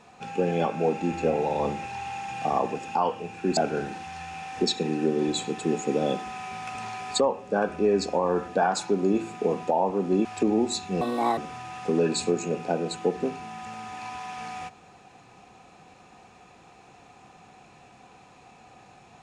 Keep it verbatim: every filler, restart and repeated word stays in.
bringing out more detail on uh, without increased pattern, this can be a really useful tool for that. So that is our bas relief or bas relief tools in uh, the latest version of Pattern Sculptor.